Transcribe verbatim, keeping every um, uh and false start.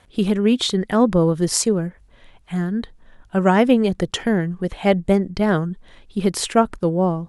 He had reached an elbow of the sewer, and, arriving at the turn with head bent down, he had struck the wall.